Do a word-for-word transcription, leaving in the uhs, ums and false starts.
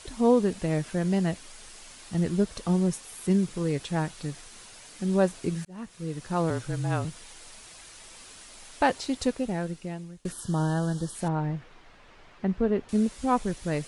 to hold it there for a minute, and it looked almost sinfully attractive, and was exactly the colour of her mouth. But she took it out again with a smile and a sigh, and put it in the proper place